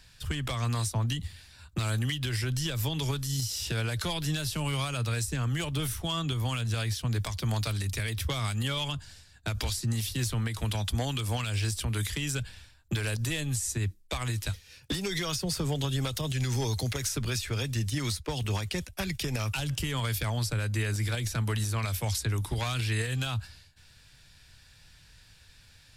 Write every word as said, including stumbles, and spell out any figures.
détruit par un incendie dans la nuit de jeudi à vendredi. La coordination rurale a dressé un mur de foin devant la direction départementale des territoires à Niort pour signifier son mécontentement devant la gestion de crise de la D N C par l'État. L'inauguration ce vendredi matin du nouveau complexe bressurais dédié au sport de raquette Alkena. Alké en référence à la déesse grecque symbolisant la force et le courage, et Ena